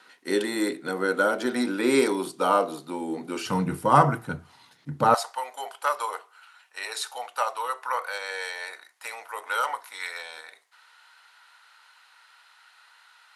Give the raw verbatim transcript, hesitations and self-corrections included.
ele, na verdade, ele lê os dados do, do chão de fábrica e passa para um computador. Esse computador é, tem um programa que é